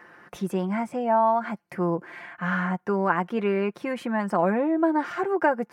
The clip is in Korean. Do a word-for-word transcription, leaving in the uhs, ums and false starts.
디제잉 하세요. 하투. 아, 또 아기를 키우시면서 얼마나 하루가 그쵸?